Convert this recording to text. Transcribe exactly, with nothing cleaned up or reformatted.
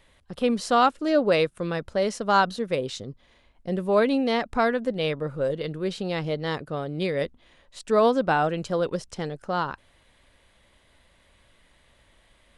I came softly away from my place of observation, and avoiding that part of the neighborhood and wishing I had not gone near it, strolled about until it was ten o'clock.